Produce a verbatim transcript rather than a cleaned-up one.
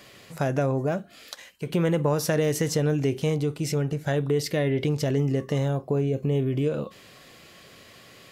फ़ायदा होगा, क्योंकि मैंने बहुत सारे ऐसे चैनल देखे हैं जो कि सेवेंटी फाइव डेज़ का एडिटिंग चैलेंज लेते हैं और कोई अपने वीडियो